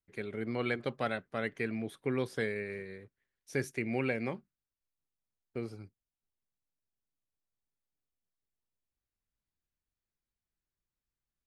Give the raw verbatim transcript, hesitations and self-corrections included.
que el ritmo lento para, para que el músculo se, se estimule, ¿no? Entonces,